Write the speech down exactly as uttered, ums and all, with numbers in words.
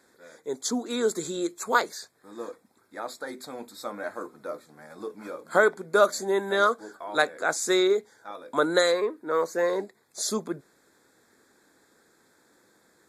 And two ears to hit twice. But look, y'all stay tuned to some of that Hurt Production, man. Look me up. Hurt Production in there. Facebook, like that. I said, my name, you know what I'm saying? Super